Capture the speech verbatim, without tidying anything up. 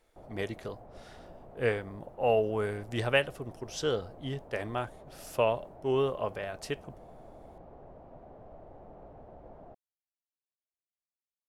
Medical. Øhm, og øh, vi har valgt at få den produceret i Danmark for både at være tæt på